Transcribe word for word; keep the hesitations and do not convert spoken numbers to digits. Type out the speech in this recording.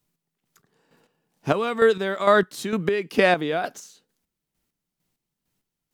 However, there are two big caveats.